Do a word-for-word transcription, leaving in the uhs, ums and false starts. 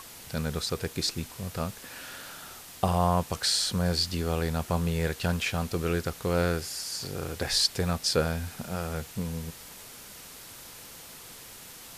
ten nedostatek kyslíku a tak. A pak jsme jezdívali na Pamír, Tian Shan, to byly takové destinace,